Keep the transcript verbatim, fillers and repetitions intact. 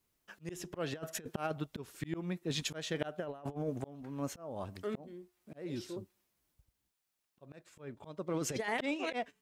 nesse projeto que você tá do teu filme, que a gente vai chegar até lá, vamos, vamos nessa ordem. Então, uhum. é isso. Fechou. Como é que foi? Conta pra você. Já quem, é,